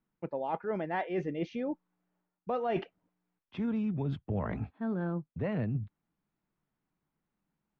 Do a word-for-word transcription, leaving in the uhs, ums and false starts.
with the locker room, and that is an issue. But, like... Judy was boring. Hello. Then...